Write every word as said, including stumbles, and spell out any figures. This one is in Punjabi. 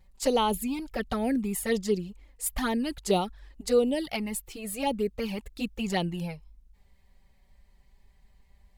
ਚਲਾਜ਼ੀਅਨ ਕਟਾਉਣ ਦੀ ਸਰਜਰੀ ਸਥਾਨਕ ਜਾਂ ਜਨਰਲ ਐੱਨਸਥੀਸੀਆ ਦੇ ਤਹਿਤ ਕੀਤੀ ਜਾਂਦੀ ਹੈ।